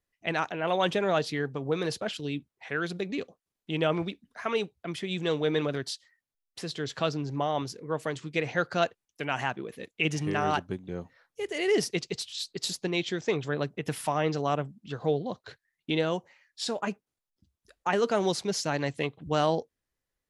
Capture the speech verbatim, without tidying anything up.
and I, and I don't want to generalize here, but women especially, hair is a big deal. You know, I mean, we, how many, I'm sure you've known women, whether it's sisters, cousins, moms, girlfriends, who get a haircut, they're not happy with it. It is hair not is a big deal. It, it is. It, it's just, it's just the nature of things, right? Like it defines a lot of your whole look, you know? So I, I look on Will Smith's side and I think, well,